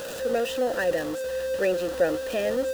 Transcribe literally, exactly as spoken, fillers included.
promotional items ranging from pins,